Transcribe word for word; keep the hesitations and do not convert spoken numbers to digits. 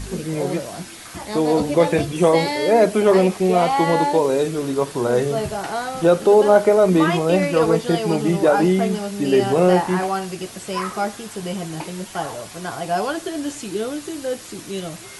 Tô gostando de jogar. É, tô jogando com a turma do colégio, League of Legends. Já tô naquela mesma, né? Jogando sempre no vídeo ali, se levante. I wanted to get the same car key so they had nothing to fight over. Not like I want to sit in the seat, I want to sit in that seat, you know.